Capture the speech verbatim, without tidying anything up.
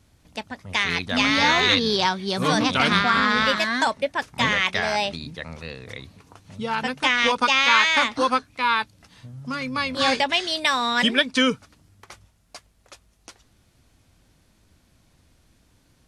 จะผักกาดยาวเหี่ยวเหี่ยวหมดแค่ควางดีจะตบด้วยผักกาดเลยดีจังเลยอย่านะกลัวผักกาดกลัวผักกาดไม่ไม่เหี่ยวจะไม่มีหนอนคิมเล้งจือ